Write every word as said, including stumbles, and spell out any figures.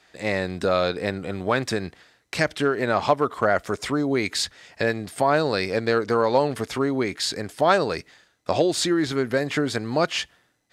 and uh, and and went and kept her in a hovercraft for three weeks, and then finally, and they're they're alone for three weeks, and finally, the whole series of adventures and much